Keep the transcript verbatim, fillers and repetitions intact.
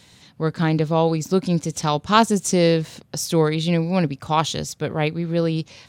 we're kind of always looking to tell positive stories. You know, we want to be cautious, but right, we really